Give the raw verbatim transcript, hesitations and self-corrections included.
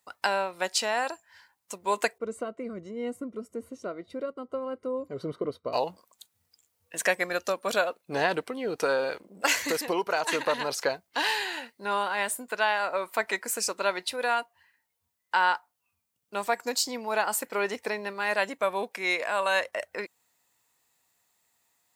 uh, večer, to bylo tak po desáté hodině, já jsem prostě se šla vyčurat na toaletu. Já už jsem skoro spal. Neskákej mi do toho pořád. Ne, doplňuju, to je, to je spolupráce partnerská. No a já jsem teda fakt jako se šla teda vyčurat a no fakt noční můra asi pro lidi, kteří nemají rádi pavouky, ale